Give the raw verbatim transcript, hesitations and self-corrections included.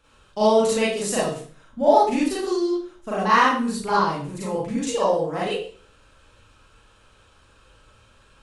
all to make yourself more beautiful for a man who's blind with your beauty already?